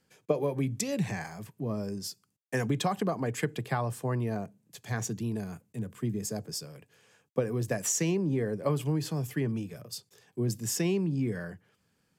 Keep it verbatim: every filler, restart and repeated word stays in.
But what we did have was, and we talked about my trip to California to Pasadena in a previous episode, but it was that same year, that was when we saw the Three Amigos. It was the same year